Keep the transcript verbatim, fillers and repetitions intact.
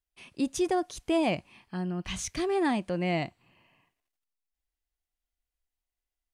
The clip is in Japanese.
一度来てあの確かめないとね